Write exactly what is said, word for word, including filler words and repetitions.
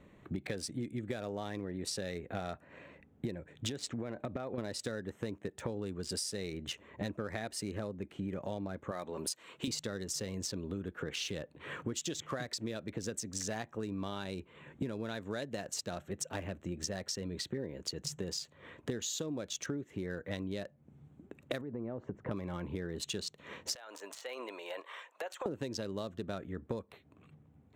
because you, you've got a line where you say, uh, you know, just when about when I started to think that Tolley was a sage, and perhaps he held the key to all my problems, he started saying some ludicrous shit, which just cracks me up because that's exactly my, you know, when I've read that stuff, it's I have the exact same experience. It's this, there's so much truth here, and yet everything else that's coming on here is just sounds insane to me. And that's one of the things I loved about your book.